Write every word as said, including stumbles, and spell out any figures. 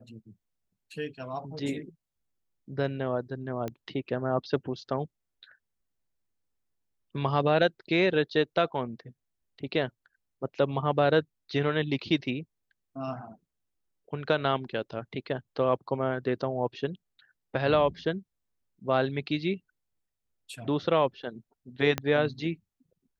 ठीक है, आप जी धन्यवाद धन्यवाद। ठीक है, मैं आपसे पूछता हूँ, महाभारत के रचयिता कौन थे? ठीक है, मतलब महाभारत जिन्होंने लिखी थी हाँ उनका नाम क्या था? ठीक है, तो आपको मैं देता हूँ ऑप्शन। पहला ऑप्शन वाल्मीकि जी, अच्छा दूसरा ऑप्शन वेद व्यास जी,